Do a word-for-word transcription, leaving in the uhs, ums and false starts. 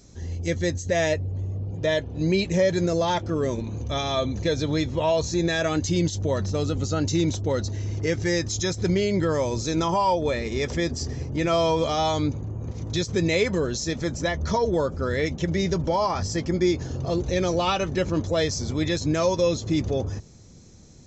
if it's that that meathead in the locker room, um, because we've all seen that on team sports, those of us on team sports, if it's just the mean girls in the hallway, if it's, you know, um, just the neighbors, if it's that coworker, it can be the boss, it can be a, in a lot of different places. We just know those people